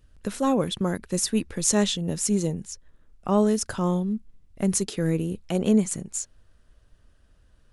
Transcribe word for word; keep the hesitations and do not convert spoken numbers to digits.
The flowers mark the sweet procession of seasons. All is calm and security and innocence.